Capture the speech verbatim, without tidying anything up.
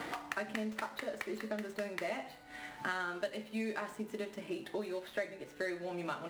I can touch it, especially if I'm just doing that. Um, but if you are sensitive to heat or your straightener gets very warm, you might want